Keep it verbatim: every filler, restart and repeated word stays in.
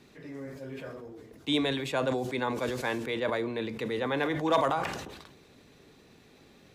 Team Elvish Yadav OP नाम का जो फैन पेज है भाई, उनने लिख के भेजा, मैंने अभी पूरा पढ़ा।